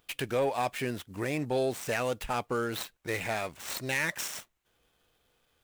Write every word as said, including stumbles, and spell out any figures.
to-go options, grain bowls, salad toppers. They have snacks.